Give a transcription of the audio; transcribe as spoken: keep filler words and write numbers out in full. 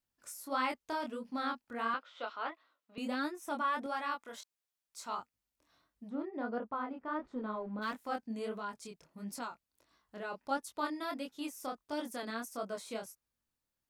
स्वायत्त रूपमा प्राग सहर विधानसभाद्वारा प्रशासित छ, जुन नगरपालिका चुनाउमार्फत निर्वाचित हुन्छ र पचपन्नदेखि सत्तरजना सदस्य